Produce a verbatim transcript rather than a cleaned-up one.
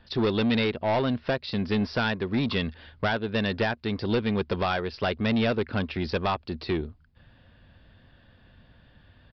to eliminate all infections inside the region rather than adapting to living with the virus like many other countries have opted to.